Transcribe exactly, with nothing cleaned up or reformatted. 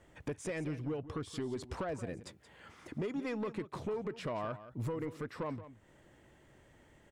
that Sanders will pursue as president. Maybe they look at Klobuchar voting for Trump